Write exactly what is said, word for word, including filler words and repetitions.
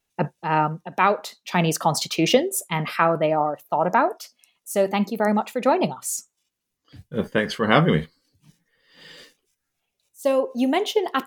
um, about Chinese constitutions and how they are thought about. So thank you very much for joining us. Uh, thanks for having me. So you mentioned at